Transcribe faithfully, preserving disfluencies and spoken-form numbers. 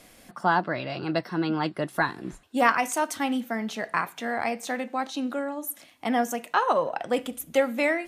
collaborating and becoming like good friends. Yeah, I saw Tiny Furniture after I had started watching Girls, and I was like, oh, like it's they're very